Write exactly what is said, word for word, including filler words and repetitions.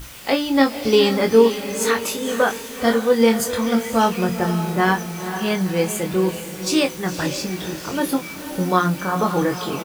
ꯑꯩꯅ ꯄ꯭ꯂꯦꯟ ꯑꯗꯨ ꯁꯥꯊꯤꯕ ꯇꯔꯕꯨꯂꯦꯟꯁ ꯊꯣꯛꯂꯛꯄ ꯃꯇꯝꯗ ꯍꯦꯟ ꯔꯦꯁ꯭ꯠ ꯑꯗꯨ ꯆꯦꯠꯅ ꯄꯥꯏꯁꯤꯟꯈꯤ ꯑꯃꯁꯨꯡ ꯍꯨꯃꯥꯡ ꯀꯥꯕ ꯍꯧꯔꯛꯈꯤ꯫